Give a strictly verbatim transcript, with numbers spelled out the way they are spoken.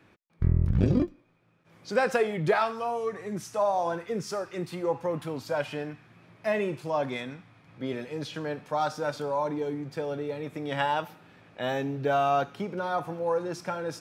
So that's how you download, install, and insert into your Pro Tools session any plugin, be it an instrument, processor, audio utility, anything you have. And uh, keep an eye out for more of this kind of stuff.